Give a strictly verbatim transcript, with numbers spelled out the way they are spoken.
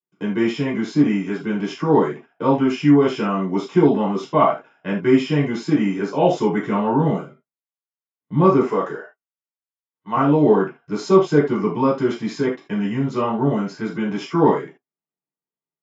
and Baishengu City has been destroyed. Elder Xuesheng was killed on the spot, and Baishengu City has also become a ruin. Motherfucker. My lord, the subsect of the bloodthirsty sect in the Yunzang ruins has been destroyed.